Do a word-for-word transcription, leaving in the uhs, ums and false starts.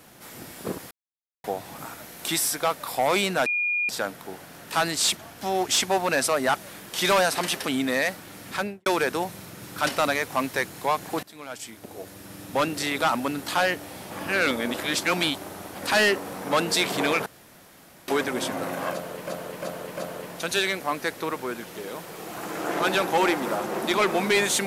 기스가 거의 나지 않고 한 십 분, 십오 분에서 약 길어야 삼십 분 이내에 한겨울에도 간단하게 광택과 코팅을 할 수 있고 먼지가 안 붙는 탈 기름이 탈 먼지 기능을 보여드리고 있습니다. 전체적인 광택도를 보여드릴게요. 완전 거울입니다. 이걸 몸매에 있으시면